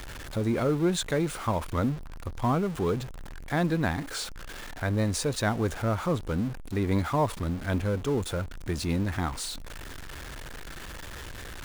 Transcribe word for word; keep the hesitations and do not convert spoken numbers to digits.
So the ogress gave Halfman a pile of wood and an axe, and then set out with her husband, leaving Halfman and her daughter busy in the house.